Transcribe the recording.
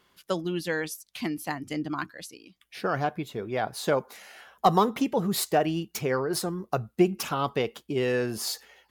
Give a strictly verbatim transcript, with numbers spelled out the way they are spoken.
the loser's consent in democracy? Sure, happy to. Yeah. So among people who study terrorism, a big topic is